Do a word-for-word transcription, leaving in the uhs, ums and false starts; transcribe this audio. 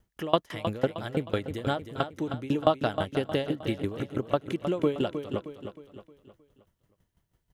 Cloth हँगर आनी बैद्यनाथ नागपूर बिलवा कानाचें तेल डिलिव्हर करपाक कितलो वेळ लागतलो?